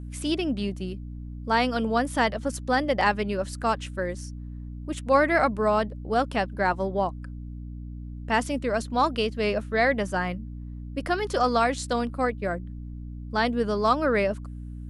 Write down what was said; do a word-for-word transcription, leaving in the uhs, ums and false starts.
exceeding beauty, lying on one side of a splendid avenue of Scotch firs, which border a broad, well-kept gravel walk. Passing through a small gateway of rare design, we come into a large stone courtyard, lined with a long array of